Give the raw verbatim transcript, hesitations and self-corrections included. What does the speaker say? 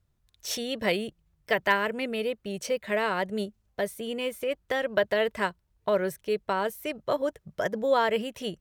छी भई! कतार में मेरे पीछे खड़ा आदमी पसीने से तरबतर था और उसके पास से बहुत बदबू आ रही थी।